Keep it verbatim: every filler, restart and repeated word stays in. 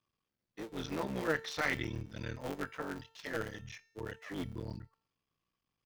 It was no more exciting than an overturned carriage or a tree bone.